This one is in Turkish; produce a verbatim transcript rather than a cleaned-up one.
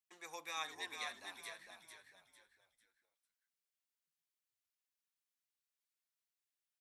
bir hobi haline mi geldi?